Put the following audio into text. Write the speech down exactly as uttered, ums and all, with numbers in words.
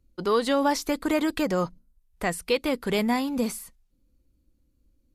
同情はしてくれるけど、助けてくれないんです。